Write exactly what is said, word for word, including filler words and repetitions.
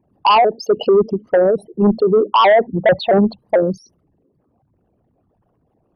Arab Security Force into the Arab Deterrent Force.